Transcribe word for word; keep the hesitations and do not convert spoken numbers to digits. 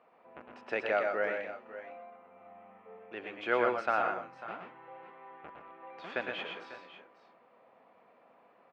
to take out grain, leaving Joe and Simon to finish it.